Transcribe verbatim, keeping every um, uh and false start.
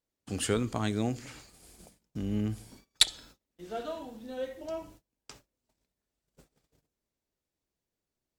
fonctionne par exemple. Hmm. Les ados, vous venez avec moi?